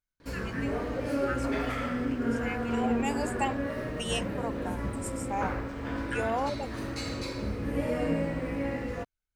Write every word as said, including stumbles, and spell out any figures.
También tengo gustos más últimos, o sea, que A mí me gustan bien crocantes, o sea, yo